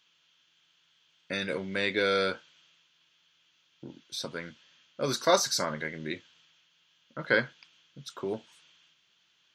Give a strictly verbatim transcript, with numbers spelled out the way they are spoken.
and Omega something. Oh, there's Classic Sonic I can be. Okay, that's cool.